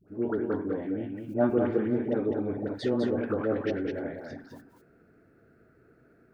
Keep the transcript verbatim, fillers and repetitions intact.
Solo quei problemi, dando riferimenti alla documentazione per correggere le carenze.